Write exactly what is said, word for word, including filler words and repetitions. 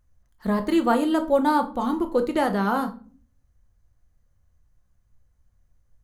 ராத்திரி வயல்ல போனா பாம்பு கொத்திடாதா?